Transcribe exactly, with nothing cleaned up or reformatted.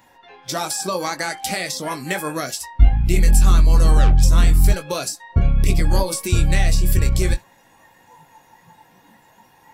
Drive slow, I got cash, so I'm never rushed. Demon time on the ropes, I ain't finna bust. Pick and roll, Steve Nash, he finna give it.